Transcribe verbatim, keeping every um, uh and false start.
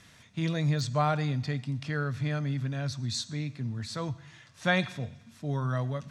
healing his body and taking care of him even as we speak. And we're so thankful for uh, what